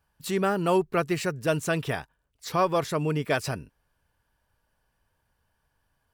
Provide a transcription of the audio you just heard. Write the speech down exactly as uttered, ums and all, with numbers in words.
सूचीमा नौ प्रतिशत जनसङ्ख्या छ वर्ष मुनिका छन्।